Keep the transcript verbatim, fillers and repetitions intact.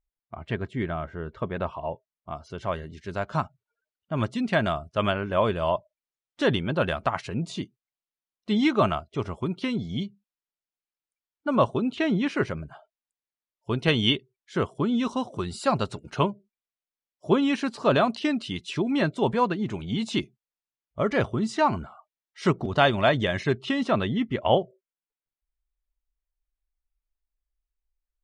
啊，这个剧呢是特别的好啊，四少爷一直在看。那么今天呢，咱们来聊一聊这里面的两大神器。第一个呢就是浑天仪。那么浑天仪是什么呢？浑天仪是浑仪和混象的总称。浑仪是测量天体球面坐标的一种仪器，而这浑象呢，是古代用来演示天象的仪表。